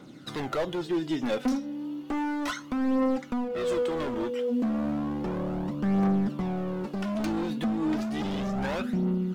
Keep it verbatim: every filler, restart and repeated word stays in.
Encore douze douze dix-neuf. Et je tourne en boucle. douze douze dix-neuf.